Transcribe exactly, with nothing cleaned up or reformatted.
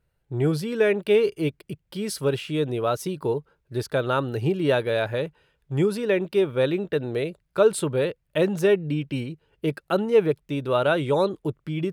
New Zealand के एक इक्कीस वर्षीय निवासी को, जिसका नाम नहीं लिया गया है, न्यूज़ीलैंड के वेलिंगटन में कल सुबह एनज़ेडडीटी एक अन्य व्यक्ति द्वारा यौन उत्पीड़ित